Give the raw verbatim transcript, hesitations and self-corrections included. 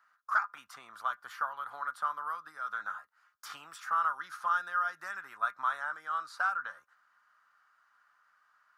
Crappy teams like the Charlotte Hornets on the road the other night. Teams trying to refine their identity like Miami on Saturday.